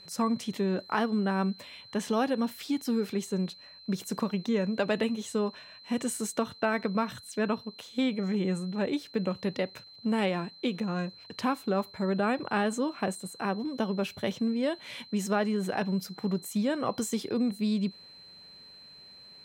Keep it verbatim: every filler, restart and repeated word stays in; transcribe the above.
Songtitel, Albumnamen, dass Leute immer viel zu höflich sind, mich zu korrigieren. Dabei denke ich so, hättest du es doch da gemacht, es wäre doch okay gewesen, weil ich bin doch der Depp. Naja, egal. Tough Love Paradigm, also heißt das Album, darüber sprechen wir, wie es war, dieses Album zu produzieren, ob es sich irgendwie die